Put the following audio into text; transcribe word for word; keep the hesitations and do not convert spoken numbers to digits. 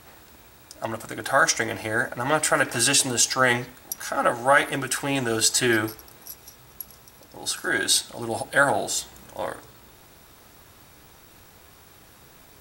I'm going to put the guitar string in here, and I'm going to try to position the string kind of right in between those two little screws, little air holes. Or